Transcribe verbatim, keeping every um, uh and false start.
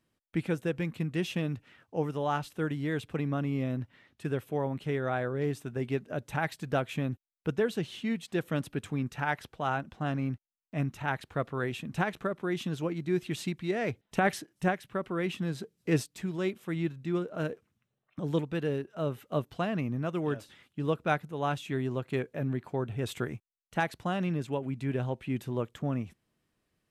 because they've been conditioned over the last thirty years putting money in to their four oh one k or I R As that they get a tax deduction. But there's a huge difference between tax plan- planning and tax preparation. Tax preparation is what you do with your C P A. Tax tax preparation is is too late for you to do a, a little bit of, of, of planning. In other words, yes. you look back at the last year, you look at and record history. Tax planning is what we do to help you to look twenty,